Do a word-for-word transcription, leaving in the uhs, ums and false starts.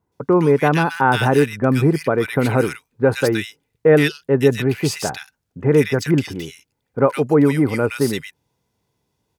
टोमेटामा आधारित गम्भीर परीक्षणहरू जस्तै एल एजेड्रिसिस्टा धेरै जटिल थिए र उपयोगी हुन सीमित